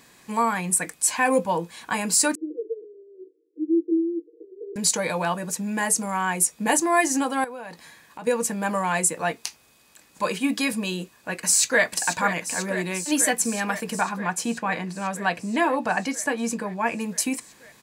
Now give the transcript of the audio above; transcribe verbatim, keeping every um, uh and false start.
lines, like terrible. I am so them straight away. I'll be able to mesmerize. Mesmerize is not the right word. I'll be able to memorize it, like. But if you give me like a script, script I panic. Script, I really do. Script, and he said to me, "Am I thinking about having my teeth whitened?" And I was like, "No, but I did start using a whitening tooth."